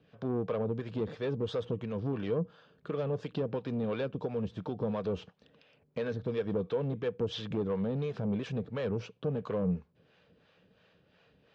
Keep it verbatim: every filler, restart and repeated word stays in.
που πραγματοποιήθηκε χθες μπροστά στο Κοινοβούλιο και οργανώθηκε από την νεολαία του Κομμουνιστικού Κόμματος. Ένας εκ των διαδηλωτών είπε πως οι συγκεντρωμένοι θα μιλήσουν εκ μέρους των νεκρών.